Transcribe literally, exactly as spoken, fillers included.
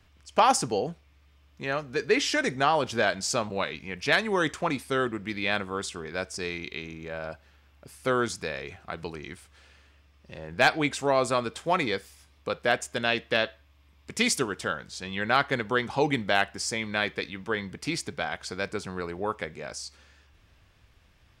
It's possible. You know, th they should acknowledge that in some way. You know, January twenty-third would be the anniversary. That's a, a, uh, a Thursday, I believe. And that week's Raw is on the twentieth, but that's the night that Batista returns. And you're not going to bring Hogan back the same night that you bring Batista back, so that doesn't really work, I guess.